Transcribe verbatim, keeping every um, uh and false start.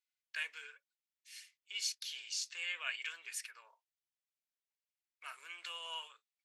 だいぶ意識してはいるんですけど、まあ運動